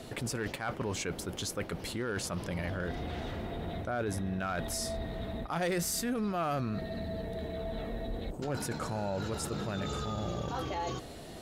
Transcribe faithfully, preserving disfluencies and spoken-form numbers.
They're considered capital ships that just like appear or something, I heard. That is nuts. I assume, um... what's it called? What's the planet called? Okay.